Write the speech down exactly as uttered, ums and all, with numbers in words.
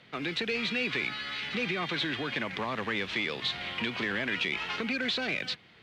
In today's Navy, Navy officers work in a broad array of fields: nuclear energy, computer science,